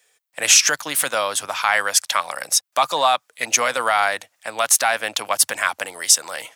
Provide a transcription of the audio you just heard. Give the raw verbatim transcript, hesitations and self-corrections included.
and is strictly for those with a high risk tolerance. Buckle up, enjoy the ride, and let's dive into what's been happening recently.